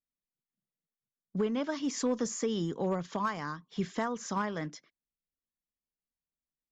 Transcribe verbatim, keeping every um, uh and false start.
Whenever he saw the sea or a fire, he fell silent.